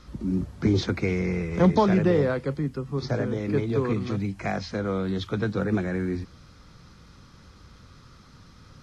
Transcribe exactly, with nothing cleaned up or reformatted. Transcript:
Penso che è un po' sarebbe, l'idea, capito? Forse sarebbe che meglio torna. Che giudicassero gli ascoltatori, magari